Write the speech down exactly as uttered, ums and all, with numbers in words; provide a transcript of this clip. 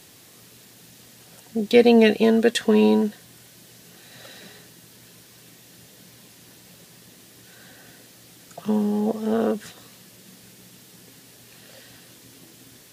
getting it in between all of